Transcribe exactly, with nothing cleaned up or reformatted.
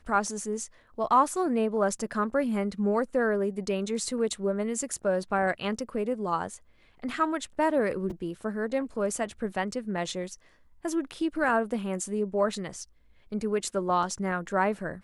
processes will also enable us to comprehend more thoroughly the dangers to which women is exposed by our antiquated laws, and how much better it would be for her to employ such preventive measures as would keep her out of the hands of the abortionist, into which the laws now drive her.